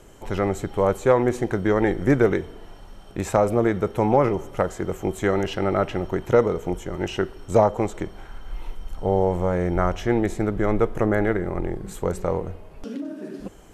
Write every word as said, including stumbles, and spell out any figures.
Težana situacija, ali mislim kad bi oni videli i saznali da to može u praksi da funkcioniše na način na koji treba da funkcioniše, zakonski način, mislim da bi onda promenili oni svoje stavove.